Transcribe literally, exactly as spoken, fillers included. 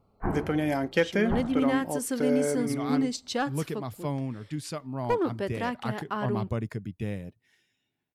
wypełniania ankiety, și le dimineața să veni să-mi spuneți ce ați făcut. Domnul Petrache are un